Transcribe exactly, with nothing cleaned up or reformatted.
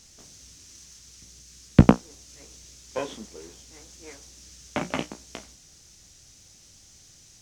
Motion, please. Thank you.